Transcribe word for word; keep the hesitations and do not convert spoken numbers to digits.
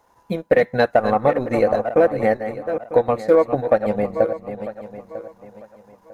impregna tant la melodia del clarinet com el seu acompanyament de piano.